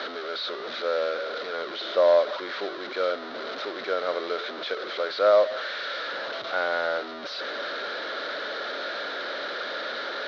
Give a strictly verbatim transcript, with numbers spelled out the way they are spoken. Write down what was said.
and we were sort of, uh, you know, it was dark. We thought we'd go and thought we'd go and have a look and check the place out, and